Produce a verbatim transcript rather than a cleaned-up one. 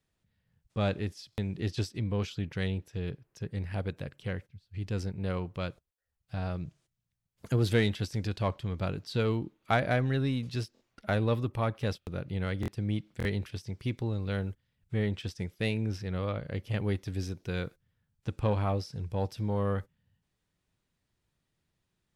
but it's been it's just emotionally draining to to inhabit that character. So he doesn't know, but um, it was very interesting to talk to him about it. So I, I'm really just I love the podcast for that. You know, I get to meet very interesting people and learn very interesting things. You know, I, I can't wait to visit the the Poe House in Baltimore.